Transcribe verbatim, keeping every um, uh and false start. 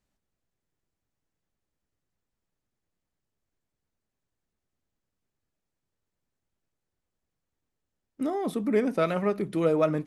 No, súper bien, está en la infraestructura igualmente.